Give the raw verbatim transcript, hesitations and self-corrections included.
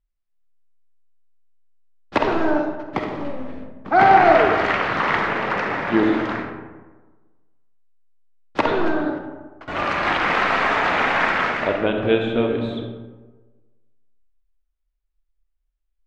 Advent Service.